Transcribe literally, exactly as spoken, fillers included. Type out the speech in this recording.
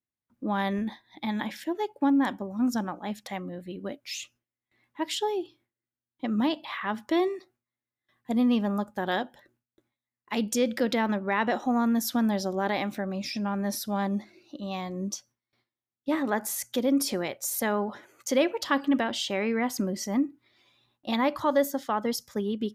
one, and I feel like one that belongs on a Lifetime movie, which actually it might have been. I didn't even look that up. I did go down the rabbit hole on this one. There's a lot of information on this one, and yeah, let's get into it. So today we're talking about Sherry Rasmussen, and I call this a father's plea